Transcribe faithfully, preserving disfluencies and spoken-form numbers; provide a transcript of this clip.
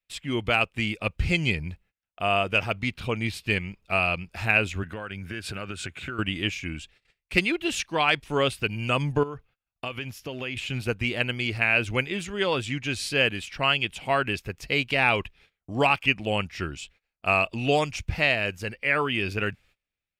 ask you about the opinion uh, that Habitonistim um, has regarding this and other security issues. Can you describe for us the number of installations that the enemy has when Israel, as you just said, is trying its hardest to take out rocket launchers, uh, launch pads, and areas that are